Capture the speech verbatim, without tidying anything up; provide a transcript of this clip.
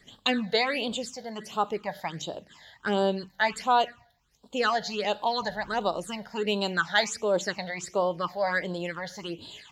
I'm very interested in the topic of friendship. Um, I taught theology at all different levels, including in the high school or secondary school before in the university.